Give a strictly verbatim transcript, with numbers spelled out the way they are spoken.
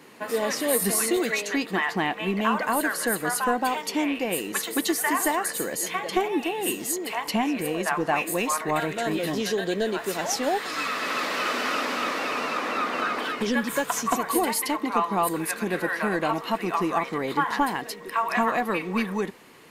The sewage treatment plant remained out of service for about ten days, which is disastrous. ten days. ten days without wastewater treatment. Of course, technical problems could have occurred on a publicly operated plant. However, we would